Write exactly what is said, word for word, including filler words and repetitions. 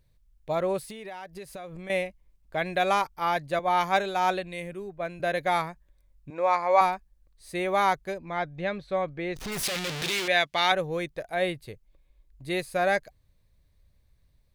पड़ोसी राज्यसभमे कण्डला आ जवाहरलाल नेहरू बन्दरगाह, न्हावा शेवा'क माध्यमसँ बेसी समुद्री व्यापार होइत अछि, जे सड़क आ रेल मार्गक माध्यमसँ होइत अछि।